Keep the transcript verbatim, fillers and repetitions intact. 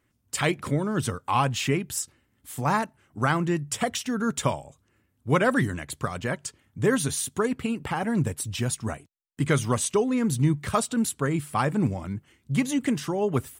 Tight corners or odd shapes? Flat, rounded, textured, or tall? Whatever your next project, there's a spray paint pattern that's just right. Because Rust-Oleum's new Custom Spray five in one gives you control with